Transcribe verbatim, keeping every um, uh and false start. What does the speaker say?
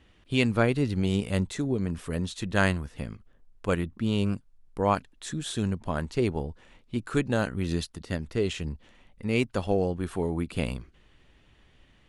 He invited me and two women friends to dine with him, but it being brought too soon upon table, he could not resist the temptation, and ate the whole before we came.